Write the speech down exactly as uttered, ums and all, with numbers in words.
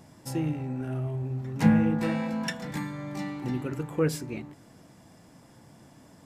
See now later. Then you go to the chorus again.